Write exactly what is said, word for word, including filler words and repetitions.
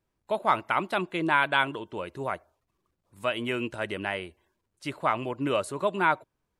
có khoảng tám trăm cây na đang độ tuổi thu hoạch. Vậy nhưng thời điểm này, chỉ khoảng một nửa số gốc na